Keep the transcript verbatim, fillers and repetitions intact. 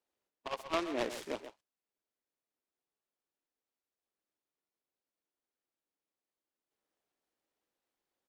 اصلا ماشي.